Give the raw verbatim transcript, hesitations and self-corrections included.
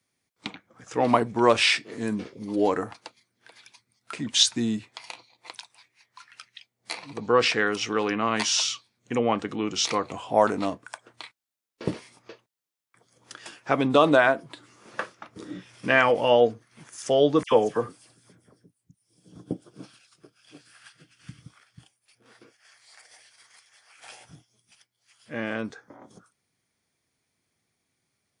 I throw my brush in water. Keeps the the brush hairs really nice. You don't want the glue to start to harden up. Having done that, now I'll fold it over. And